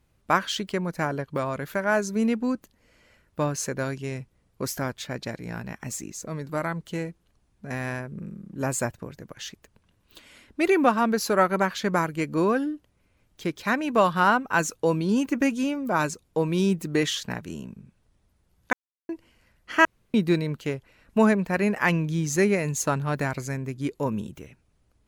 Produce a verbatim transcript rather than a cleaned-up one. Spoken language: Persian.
بخشی که متعلق به عارف قزوینی بود با صدای استاد شجریان عزیز. امیدوارم که لذت برده باشید. میریم با هم به سراغ بخش برگ گل که کمی با هم از امید بگیم و از امید بشنویم. هم میدونیم که مهمترین انگیزه انسان‌ها در زندگی امیده.